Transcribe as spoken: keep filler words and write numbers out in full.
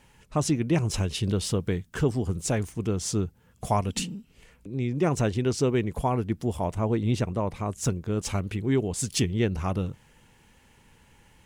它是一个量产型的设备，客户很在乎的是 quality、嗯、你量产型的设备你 quality 不好，它会影响到它整个产品，因为我是检验它的。